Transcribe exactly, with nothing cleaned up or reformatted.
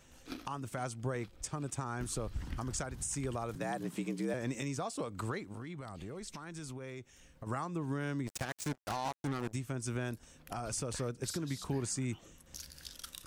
on the fast break ton of times, so I'm excited to see a lot of that, and if he can do that. And, and he's also a great rebounder. He always finds his way around the rim. He attacks it often on the defensive end, uh, so so it's going to be cool to see